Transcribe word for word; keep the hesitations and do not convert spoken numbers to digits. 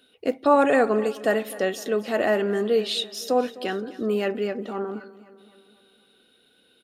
Ett par ögonblick därefter slog herr Ermenrich, storken, ner bredvid honom.